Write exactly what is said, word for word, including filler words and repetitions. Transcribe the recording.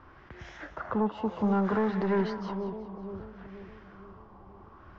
включи кино груз двести